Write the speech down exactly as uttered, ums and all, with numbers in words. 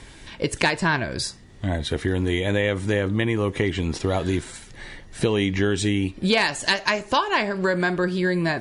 It's Gaetano's. All right, so if you're in the... And they have they have many locations throughout the F- Philly, Jersey... Yes, I, I thought I remember hearing that